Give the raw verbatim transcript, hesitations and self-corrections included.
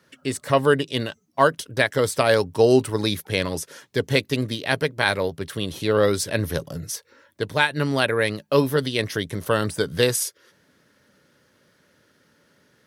is covered in Art Deco-style gold relief panels depicting the epic battle between heroes and villains. The platinum lettering over the entry confirms that this